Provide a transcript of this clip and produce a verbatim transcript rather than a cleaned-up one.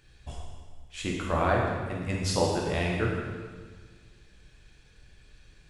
she cried in insulted anger.